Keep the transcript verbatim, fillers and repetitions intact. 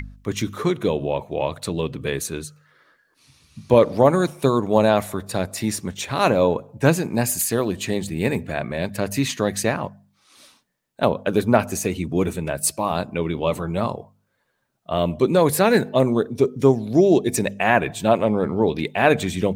but you could go walk-walk to load the bases. But runner at third, one out for Tatis Machado doesn't necessarily change the inning, Batman. Tatis strikes out. Oh, there's not to say he would have in that spot. Nobody will ever know. Um, but no, it's not an unwritten, the, the rule, it's an adage, not an unwritten rule. The adage is you don't